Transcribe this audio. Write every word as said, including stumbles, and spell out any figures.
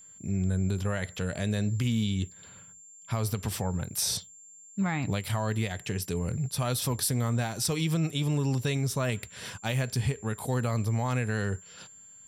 and then the director, and then B, how's the performance? Right. Like, how are the actors doing? So I was focusing on that. So even even little things like I had to hit record on the monitor